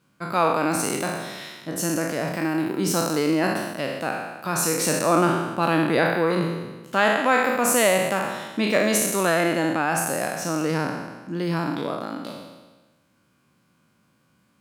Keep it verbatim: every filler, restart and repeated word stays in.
kaukana siitä. Et sen takia ehkä nämä niin isot linjat, että kasvikset on parempia kuin, tai vaikkapa se, että mikä, mistä tulee eniten päästöjä, se on lihan, lihan tuotanto.